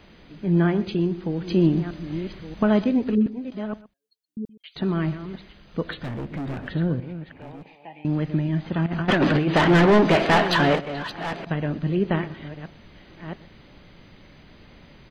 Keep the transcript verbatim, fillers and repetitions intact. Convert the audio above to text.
in nineteen fourteen. Well, I didn't believe it to my book study conductor who was studying with me. I said, I, I don't believe that, and I won't get that tired if I don't believe that.